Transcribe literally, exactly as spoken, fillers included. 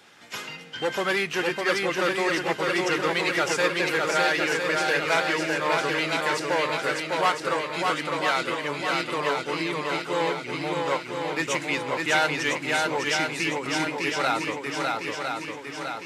Buon pomeriggio, gentili ascoltatori, buon pomeriggio, domenica sette febbraio, e questa è Radio uno, Domenica Sport, quattro titoli mondiali e un titolo olimpico, il mondo del ciclismo piange il suo ciclismo decorato.